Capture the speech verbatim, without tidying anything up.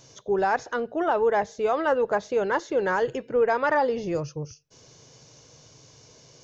escolars en col·laboració amb l'Educació Nacional i programes religiosos.